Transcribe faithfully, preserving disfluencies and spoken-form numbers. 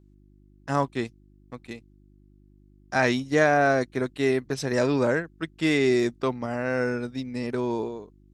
Ah, ok, ok. Ahí ya creo que empezaría a dudar porque tomar dinero